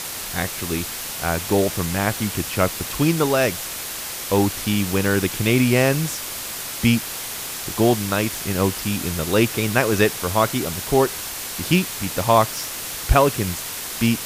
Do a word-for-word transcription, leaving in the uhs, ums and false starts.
actually. Uh, goal from Matthew Tkachuk between the legs. O T winner. The Canadiens beat the Golden Knights in O T in the late game. That was it for hockey on the court. The Heat beat the Hawks. The Pelicans beat